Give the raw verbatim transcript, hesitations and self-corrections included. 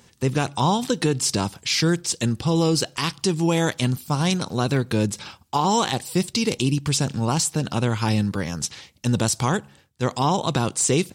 They've got all the good stuff, shirts and polos, activewear, and fine leather goods, all at fifty to eighty percent less than other high-end brands. And the best part? They're all about safe,